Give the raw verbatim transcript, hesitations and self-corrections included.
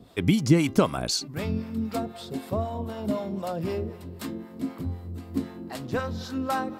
B J Thomas. Raindrops are falling on my head, and just like